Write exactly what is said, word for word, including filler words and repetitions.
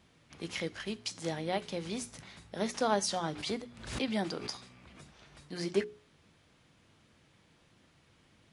des crêperies, pizzerias, cavistes, restauration rapide et bien d'autres. Nous y découvrons